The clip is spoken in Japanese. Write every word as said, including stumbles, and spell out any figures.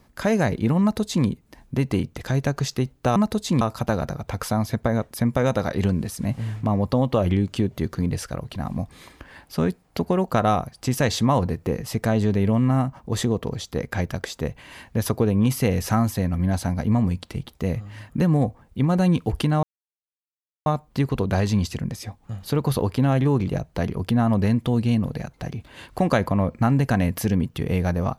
海外いろんな土地に出ていって開拓していったいろんな土地に方々がたくさん先輩が先輩方がいるんですね。もともとは琉球っていう国ですから、沖縄もそういうところから小さい島を出て世界中でいろんなお仕事をして開拓して、でそこでに世さん世の皆さんが今も生きてきて、うん、でもいまだに沖縄っていうことを大事にしてるんですよ、うん、それこそ沖縄料理であったり沖縄の伝統芸能であったり、今回このなんでかね鶴見っていう映画では